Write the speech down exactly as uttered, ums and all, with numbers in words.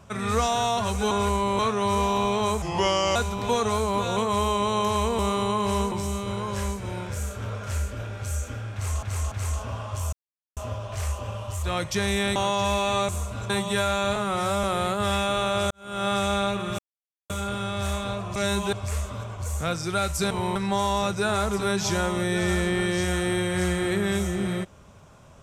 راه برو بد برو تا که یار نگر حضرت مادر بشوی